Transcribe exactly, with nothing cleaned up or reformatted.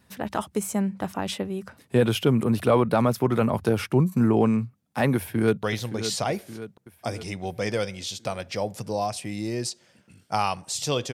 vielleicht auch ein bisschen der falsche Weg. Ja, das stimmt. Und ich glaube, damals wurde dann auch der Stundenlohn eingeführt. Reasonably safe. I think he will be there. I think he's just done a job for the last few years. Um, still